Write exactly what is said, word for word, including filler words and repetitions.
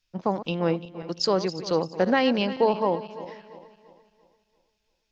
风因为不做就不做。等那一年过后，